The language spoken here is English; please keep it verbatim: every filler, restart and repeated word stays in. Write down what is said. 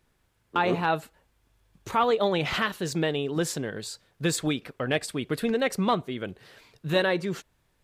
Mm-hmm. I have probably only half as many listeners this week or next week, between the next month even, than I do